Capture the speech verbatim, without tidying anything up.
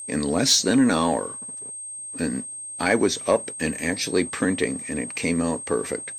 in less than an hour, and I was up and actually printing, and it came out perfect.